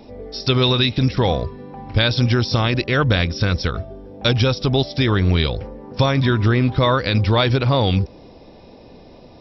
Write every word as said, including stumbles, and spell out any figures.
stability control, passenger side airbag sensor, adjustable steering wheel. Find your dream car and drive it home